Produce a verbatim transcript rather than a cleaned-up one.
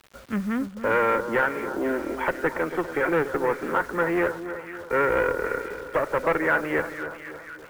آه يعني وحتى كان شوف في عليها سبوة المحكمة هي آه تعتبر يعني